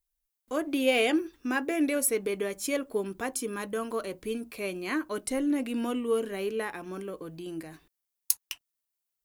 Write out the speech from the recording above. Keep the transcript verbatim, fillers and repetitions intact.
O D M, ma bende osebedo achiel kuom pati madongo e piny Kenya, otelnegi moluor Raila Amolo Odinga.